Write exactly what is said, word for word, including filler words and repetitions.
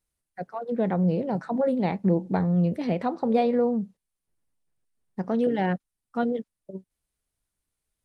Là coi như là đồng nghĩa là không có liên lạc được bằng những cái hệ thống không dây luôn. Là coi như là coi như